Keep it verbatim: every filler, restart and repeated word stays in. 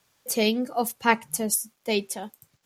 Editing of packed test data.